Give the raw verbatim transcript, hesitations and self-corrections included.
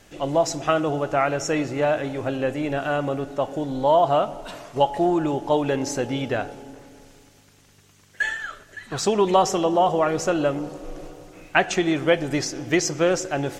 Allah subhanahu wa ta'ala says, Ya ayyuhalladhina amanu attaqullaha wa qulu qawlan sadida. Rasulullah sallallahu alayhi wa sallam actually read this, this verse and a